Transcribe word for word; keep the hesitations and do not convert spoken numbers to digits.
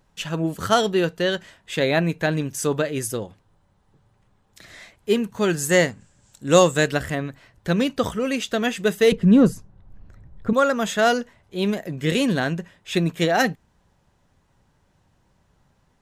המובחר ביותר שהיה ניתן למצוא באזור. אם כל זה לא עובד לכם, תמיד תוכלו להשתמש בפייק ניוז. כמו למשל עם גרינלנד שנקראה